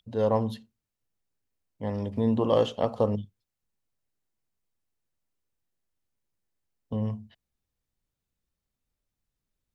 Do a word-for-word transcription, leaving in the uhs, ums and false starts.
ده رمزي. يعني الاتنين دول أش- أكتر من. مم.